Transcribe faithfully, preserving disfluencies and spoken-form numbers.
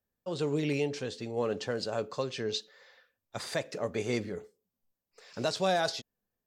That was a really interesting one in terms of how cultures affect our behavior. And that's why I asked you,